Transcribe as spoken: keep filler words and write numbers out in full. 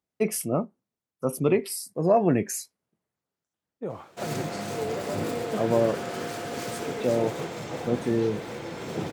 Nix, ne? Das mit X, das war wohl nix. Ja, dann nix. Aber es gibt ja auch Leute